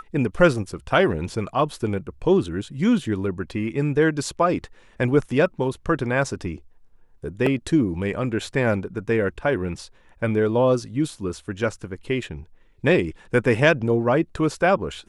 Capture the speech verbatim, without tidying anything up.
In the presence of tyrants and obstinate opposers, use your liberty in their despite, and with the utmost pertinacity, that they too may understand that they are tyrants, and their laws useless for justification, nay, that they had no right to establish